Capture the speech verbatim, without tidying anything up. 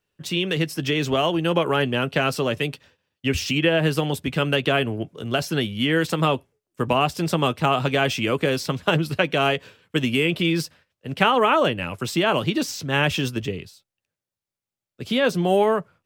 team that hits the Jays well. We know about Ryan Mountcastle. I think Yoshida has almost become that guy in, in less than a year. Somehow for Boston, somehow Higashioka is sometimes that guy for the Yankees. And Cal Raleigh now for Seattle. He just smashes the Jays. Like he has more